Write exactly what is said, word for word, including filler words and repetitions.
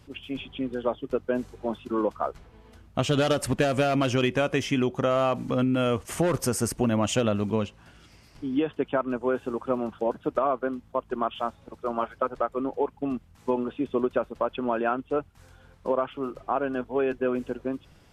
patruzeci și cinci și cincizeci la sută pentru Consiliul Local. Așadar, ați putea avea majoritate și lucra în forță, să spunem așa, la Lugoj. Este chiar nevoie să lucrăm în forță, da, avem foarte mari șanse să lucrăm în majoritate, dacă nu, oricum vom găsi soluția să facem o alianță. Orașul are nevoie de o intervenție